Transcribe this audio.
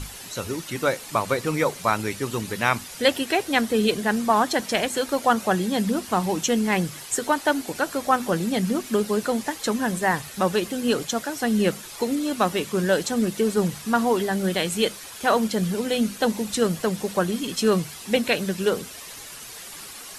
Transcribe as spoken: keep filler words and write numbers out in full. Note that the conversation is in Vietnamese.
sở hữu trí tuệ, bảo vệ thương hiệu và người tiêu dùng Việt Nam. Lễ ký kết nhằm thể hiện gắn bó chặt chẽ giữa cơ quan quản lý nhà nước và hội chuyên ngành, sự quan tâm của các cơ quan quản lý nhà nước đối với công tác chống hàng giả, bảo vệ thương hiệu cho các doanh nghiệp cũng như bảo vệ quyền lợi cho người tiêu dùng mà hội là người đại diện. Theo ông Trần Hữu Linh, Tổng cục trưởng Tổng cục Quản lý thị trường, bên cạnh lực lượng